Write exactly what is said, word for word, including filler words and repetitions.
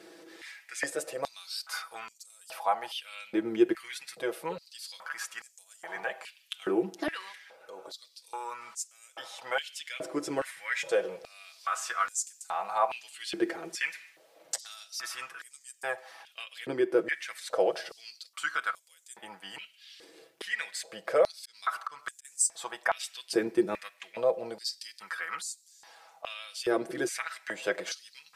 Das ist das Thema Macht. Und äh, ich freue mich, äh, neben mir begrüßen zu dürfen, die Frau Christine Bauer-Jelinek. Hallo. Hallo. Hallo. Und äh, ich möchte Sie ganz kurz einmal vorstellen, äh, was Sie alles getan haben, wofür Sie bekannt sind. Äh, Sie sind renommierte, äh, renommierter Wirtschaftscoach und Psychotherapeutin in Wien, Keynote-Speaker für Machtkompetenz sowie Gastdozentin an der Donau-Universität in Krems. Äh, Sie haben viele Sachbücher geschrieben